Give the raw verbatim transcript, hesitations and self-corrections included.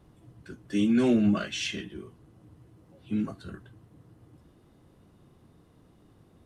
"They know my schedule," he muttered.